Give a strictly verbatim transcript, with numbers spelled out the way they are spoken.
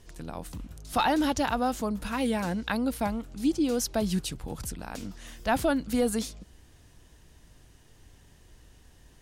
gelaufen. Vor allem hat er aber vor ein paar Jahren angefangen, Videos bei YouTube hochzuladen. Davon, wie er sich